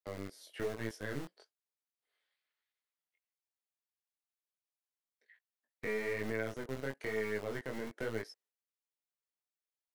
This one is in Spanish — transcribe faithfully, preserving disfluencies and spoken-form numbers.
John's Journey's End. Eh, me das de cuenta que básicamente la